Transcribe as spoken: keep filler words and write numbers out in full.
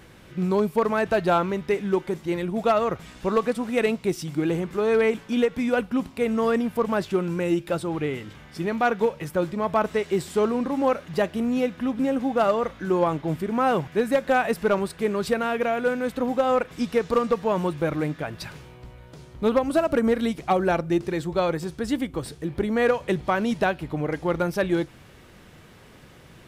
no informa detalladamente lo que tiene el jugador, por lo que sugieren que siguió el ejemplo de Bale y le pidió al club que no den información médica sobre él. Sin embargo, esta última parte es solo un rumor, ya que ni el club ni el jugador lo han confirmado. Desde acá esperamos que no sea nada grave lo de nuestro jugador y que pronto podamos verlo en cancha. Nos vamos a la Premier League a hablar de tres jugadores específicos. El primero, el Panita, que como recuerdan salió de